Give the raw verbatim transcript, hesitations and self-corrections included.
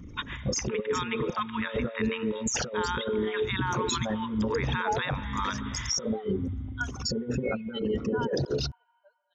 Sitten mitkä on niinku tapoja sitten niinku, ää, jos elää romanin kulttuurisääntöjen mukaan.